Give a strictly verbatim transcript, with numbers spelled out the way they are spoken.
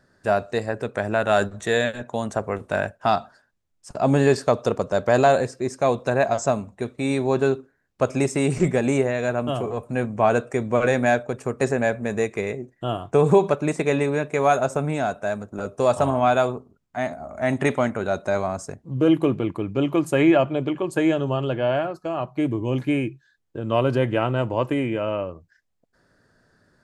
जाते हैं तो पहला राज्य कौन सा पड़ता है? हाँ, अब मुझे इसका उत्तर पता है। पहला इस, इसका उत्तर है असम, क्योंकि वो जो पतली सी गली है, अगर हम छो- हाँ अपने भारत के बड़े मैप को छोटे से मैप में देखें हाँ तो वो पतली सी गली हुई के बाद असम ही आता है, मतलब तो असम हाँ। हमारा एंट्री पॉइंट हो जाता है वहां से। बिल्कुल बिल्कुल बिल्कुल सही, आपने बिल्कुल सही अनुमान लगाया है उसका। आपकी भूगोल की नॉलेज है, ज्ञान है, बहुत ही